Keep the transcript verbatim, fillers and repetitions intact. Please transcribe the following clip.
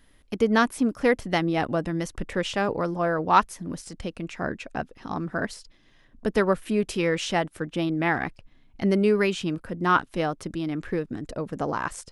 It did not seem clear to them yet whether Miss Patricia or Lawyer Watson was to take in charge of Elmhurst, but there were few tears shed for Jane Merrick, and the new regime could not fail to be an improvement over the last.